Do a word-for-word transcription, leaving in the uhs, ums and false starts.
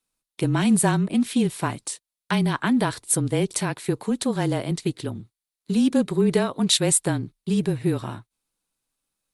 Gemeinsam in Vielfalt. Eine Andacht zum Welttag für kulturelle Entwicklung. Liebe Brüder und Schwestern, liebe Hörer.